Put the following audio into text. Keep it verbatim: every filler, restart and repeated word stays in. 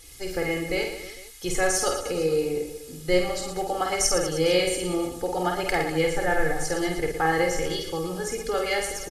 diferente, quizás eh, demos un poco más de solidez y un poco más de calidez a la relación entre padres e hijos. No sé si tú habías